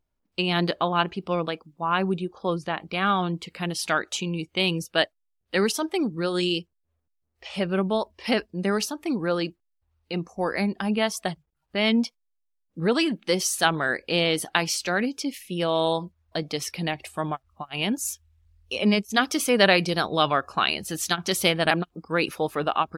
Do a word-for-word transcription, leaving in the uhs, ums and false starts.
And a lot of people are like, why would you close that down to kind of start two new things? But there was something really pivotal. Piv- there was something really important, I guess, that happened really this summer is I started to feel a disconnect from our clients. And it's not to say that I didn't love our clients. It's not to say that I'm not grateful for the opportunity